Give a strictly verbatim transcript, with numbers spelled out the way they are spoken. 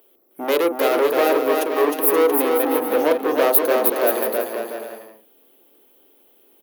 ਮੇਰੇ ਕਾਰੋਬਾਰ ਵਿੱਚ ਉਲਟ ਫੇਰ ਨੇ ਮੈਨੂੰ ਬਹੁਤ ਉਦਾਸ ਕਰ ਦਿੱਤਾ ਹੈ।